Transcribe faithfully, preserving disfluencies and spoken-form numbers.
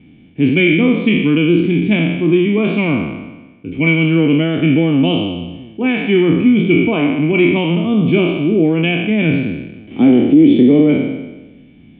has made no secret of his contempt for the U S Army. The twenty-one-year-old American-born Muslim last year refused to fight in what he called an unjust war in Afghanistan. I refuse to go to it.